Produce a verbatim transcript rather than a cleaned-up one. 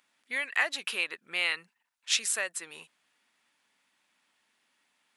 "You're an educated man," she said to me.